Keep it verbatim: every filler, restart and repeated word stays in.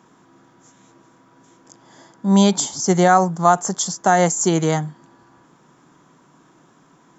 меч сериал двадцать шестая серия